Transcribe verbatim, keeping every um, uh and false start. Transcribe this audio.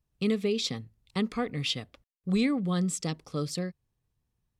innovation, and partnership, we're one step closer